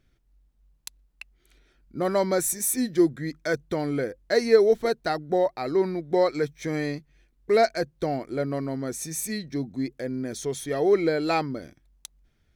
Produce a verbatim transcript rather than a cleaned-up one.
Nɔnɔme si si dzogoe etɔ̃ le eye woƒe tagbɔ alo nugbɔ le tsyɔ̃e kple etɔ̃ le nɔnɔme si si dzogoe ene susɔeawo le la me.